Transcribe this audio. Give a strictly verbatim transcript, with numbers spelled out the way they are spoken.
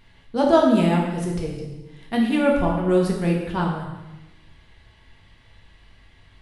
Laudonnière hesitated, and hereupon arose a great clamour.